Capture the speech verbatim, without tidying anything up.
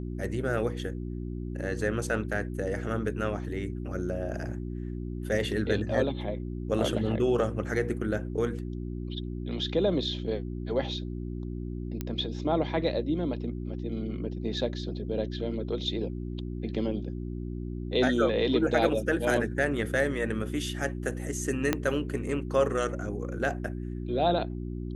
قديمة وحشة، آآ زي مثلًا بتاعة يا حمام بتنوّح ليه، والّا في عيش ال البنات، هاقول لك حاجة، والّا هاقول لك حاجة. شمندورة والحاجات دي كلّها، قُل لي. المش المشكلة مش في وِحشة، أنت مش هتسمع له حاجة قديمة ما تم ما تم ما تدهشكش ما تبهركش فاهم، ما تقولش إيه ده، إيه الجمال ده، إيه ال أيوه، إيه كل حاجة الإبداع ده، مختلفة عن فاهم؟ التانية فاهم، يعني ما فيش حتى تحس إن أنت ممكن إيه مكرّر أو لأ. لا، لأ.